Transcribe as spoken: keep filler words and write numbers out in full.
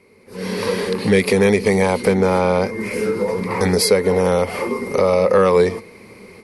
making anything happen uh, in the second half uh, early.